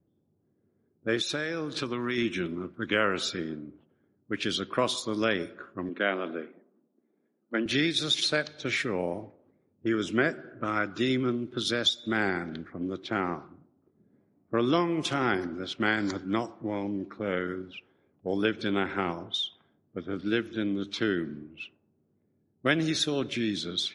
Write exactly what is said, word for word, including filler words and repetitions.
They sailed to the region of the Gerasenes, which is across the lake from Galilee. When Jesus stepped ashore, he was met by a demon-possessed man from the town. For a long time, this man had not worn clothes or lived in a house, but had lived in the tombs. When he saw Jesus,